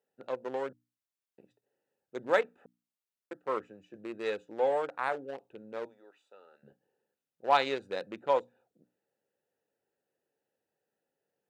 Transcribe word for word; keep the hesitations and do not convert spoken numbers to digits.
of the Lord Jesus. The great person should be this: Lord, I want to know your Son. Why is that? Because